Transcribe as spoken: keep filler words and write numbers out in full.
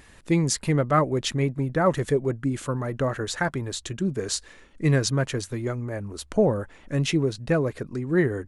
Things came about which made me doubt if it would be for my daughter's happiness to do this, inasmuch as the young man was poor, and she was delicately reared.